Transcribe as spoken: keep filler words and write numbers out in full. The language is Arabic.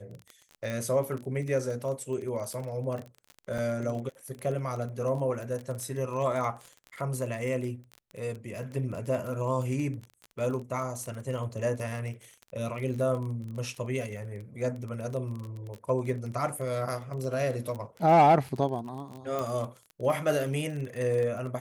آه، سواء في الكوميديا زي طه دسوقي وعصام عمر. آه، لو جيت تتكلم على الدراما والأداء التمثيلي الرائع، حمزة العيالي آه، بيقدم أداء رهيب بقاله بتاع سنتين أو ثلاثة يعني. آه، الراجل ده مش طبيعي يعني، بجد بني آدم قوي جدا. أنت عارف آه، حمزة العيالي طبعا. اه عارفه طبعا اه اه اه اه واحمد امين، آه انا